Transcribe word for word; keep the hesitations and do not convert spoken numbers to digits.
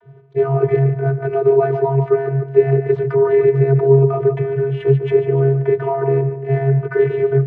You know, again, another lifelong friend that is a great example of a dude who's just genuine, big-hearted, and a great human.